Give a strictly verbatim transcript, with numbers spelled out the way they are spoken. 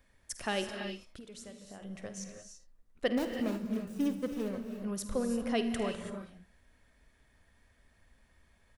It's kite, Peter said without interest. But next moment he had seized the tail and was pulling the kite toward him.